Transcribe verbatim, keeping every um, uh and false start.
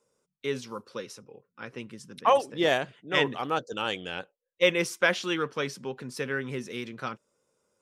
is replaceable, I think is the biggest oh, thing. Oh, yeah. No, and, I'm not denying that. And especially replaceable considering his age and contract.